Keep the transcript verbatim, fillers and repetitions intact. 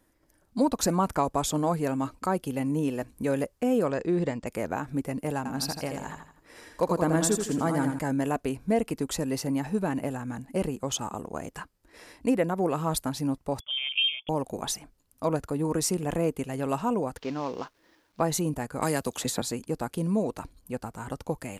Muutoksen matkaopas on ohjelma kaikille niille, joille ei ole yhdentekevää, miten elämänsä elää. Koko tämän syksyn ajan käymme läpi merkityksellisen ja hyvän elämän eri osa-alueita. Niiden avulla haastan sinut pohtimaan polkuasi. Oletko juuri sillä reitillä, jolla haluatkin olla, vai siintääkö ajatuksissasi jotakin muuta, jota tahdot kokeilla?